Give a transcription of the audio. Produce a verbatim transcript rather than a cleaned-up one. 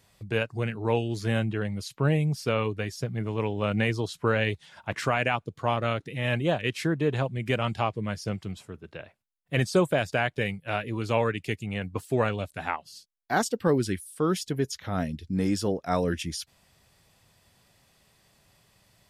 a bit when it rolls in during the spring. So they sent me the little uh, nasal spray. I tried out the product, and yeah, it sure did help me get on top of my symptoms for the day. And it's so fast acting, uh, it was already kicking in before I left the house. Astepro is a first of its kind nasal allergy spray.